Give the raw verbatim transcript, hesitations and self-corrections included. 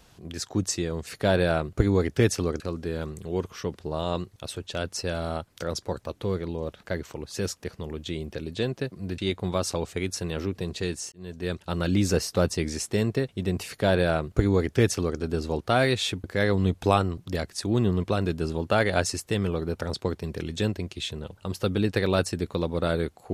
discuție, unificarea priorităților de workshop la Asociația Transportatorilor care folosesc tehnologii inteligente. Deci ei cumva s-au oferit să ne ajute în ce ține de analiza situației existente, identificarea priorităților de dezvoltare și crearea unui plan de acțiuni, unui plan de dezvoltare a sistemelor de transport inteligent în Chișinău. Am stabilit relații de colaborare cu